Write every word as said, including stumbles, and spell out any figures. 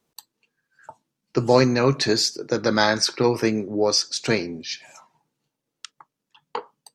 The boy noticed that the man's clothing was strange.